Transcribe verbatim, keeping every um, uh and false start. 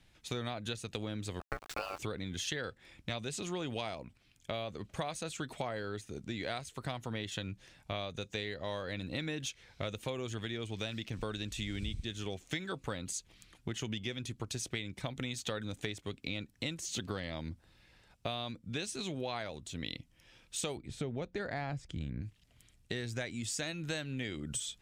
so they're not just at the whims of a threatening to share. Now, this is really wild. Uh, the process requires that you ask for confirmation uh, that they are in an image. Uh, the photos or videos will then be converted into unique digital fingerprints, which will be given to participating companies starting with Facebook and Instagram. Um, this is wild to me. So, so what they're asking is that you send them nudes